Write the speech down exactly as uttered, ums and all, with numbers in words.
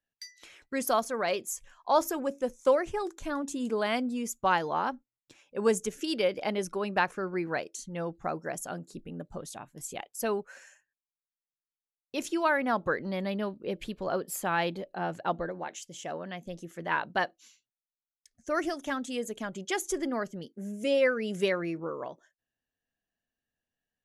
Bruce also writes, also with the Thorhild County land use bylaw, it was defeated and is going back for a rewrite. No progress on keeping the post office yet. So if you are an Albertan, and I know people outside of Alberta watch the show, and I thank you for that, but Thorhild County is a county just to the north of me. Very, very rural.